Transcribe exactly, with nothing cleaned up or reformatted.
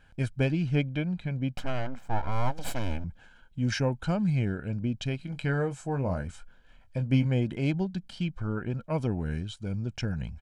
If Betty Higdon can be turned for all the same, you shall come here and be taken care of for life, and be made able to keep her in other ways than the turning.